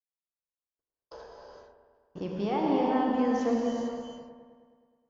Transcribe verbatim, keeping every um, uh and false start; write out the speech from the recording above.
И пианино пишет.